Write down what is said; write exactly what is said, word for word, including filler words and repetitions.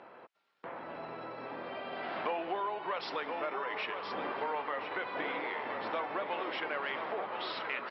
The World Wrestling Federation, for over fifty years, the revolutionary force in